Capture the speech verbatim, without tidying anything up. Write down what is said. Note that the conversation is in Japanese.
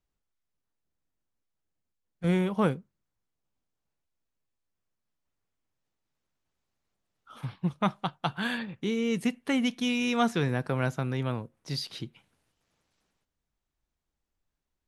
えー、はい。えー、絶対できますよね、中村さんの今の知識。